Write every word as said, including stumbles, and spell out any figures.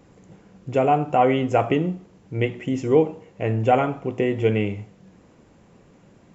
Jalan Tari Zapin Makepeace Road and Jalan Puteh Jerneh